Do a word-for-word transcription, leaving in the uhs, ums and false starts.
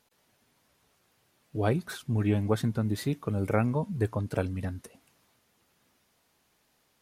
Wilkes murió en Washington D. C. con el rango de contraalmirante.